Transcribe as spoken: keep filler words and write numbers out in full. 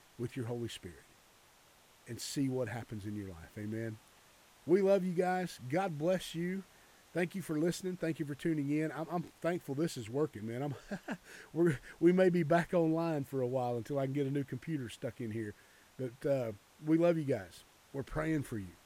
with your Holy Spirit and see what happens in your life. Amen. We love you guys. God bless you. Thank you for listening. Thank you for tuning in. I'm, I'm thankful this is working, man. I'm we're, we may be back online for a while until I can get a new computer stuck in here. But uh, we love you guys. We're praying for you.